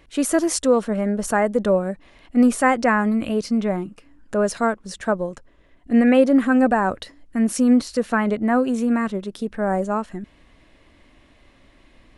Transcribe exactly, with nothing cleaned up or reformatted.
She set a stool for him beside the door, and he sat down and ate and drank, though his heart was troubled, and the maiden hung about, and seemed to find it no easy matter to keep her eyes off him.